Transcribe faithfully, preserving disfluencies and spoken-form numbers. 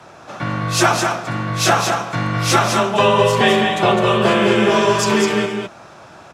Shout, shout, shout, shout, shout, shout,